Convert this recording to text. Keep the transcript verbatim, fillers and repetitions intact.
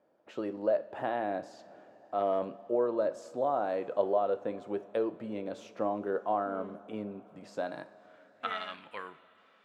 actually let pass um, or let slide a lot of things without being a stronger arm in the Senate. Um, or